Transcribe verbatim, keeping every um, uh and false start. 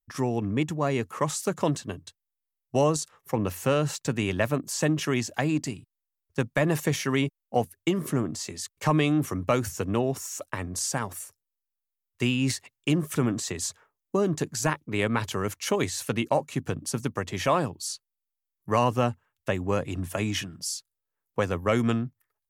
drawn midway across the continent, was, from the first to the eleventh centuries A D, the beneficiary of influences coming from both the north and south. These influences weren't exactly a matter of choice for the occupants of the British Isles. Rather, they were invasions, whether Roman,